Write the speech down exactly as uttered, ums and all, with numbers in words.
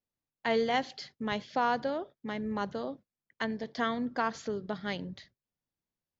I left my father, my mother, and the town castle behind.